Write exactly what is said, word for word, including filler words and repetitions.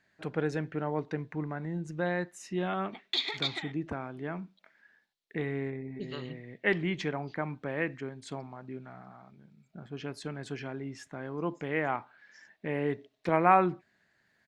Per esempio una volta in pullman in Svezia, dal sud Italia, Mhm. e, e lì c'era un campeggio, insomma, di una- un'associazione socialista europea. E tra l'altro